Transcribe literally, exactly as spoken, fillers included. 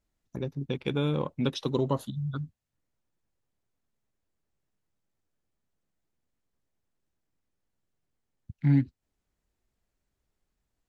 حاجات زي كده ما عندكش تجربة فيها؟ مم.